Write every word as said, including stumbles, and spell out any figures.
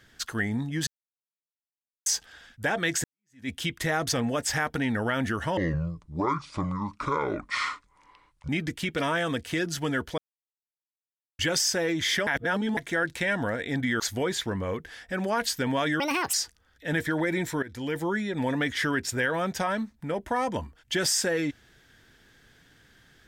screen using that makes it easy to keep tabs on what's happening around your home right from your couch. Need to keep an eye on the kids when they're playing? Just say, show me my backyard camera into your voice remote and watch them while you're in the house. And if you're waiting for a delivery and want to make sure it's there on time, no problem. Just say,